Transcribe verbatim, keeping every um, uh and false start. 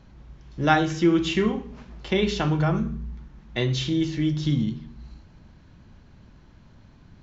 Lai Siu Chiu K Shanmugam and Chew Swee Kee